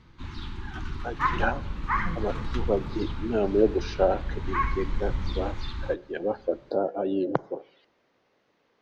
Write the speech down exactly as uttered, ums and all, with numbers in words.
bagira abaturage inama yo gushaka ibigega bakajya bafata ay'imvura.